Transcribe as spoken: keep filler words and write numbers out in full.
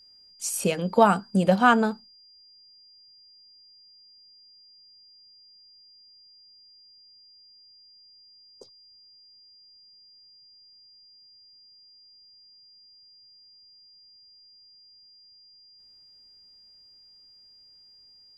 闲逛，你的话呢？